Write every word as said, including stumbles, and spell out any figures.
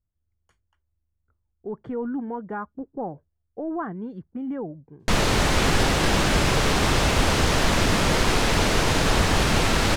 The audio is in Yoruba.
Òkè Olúmọ ga púpọ̀, ó wà ní ìpínlẹ̀ Ògùn.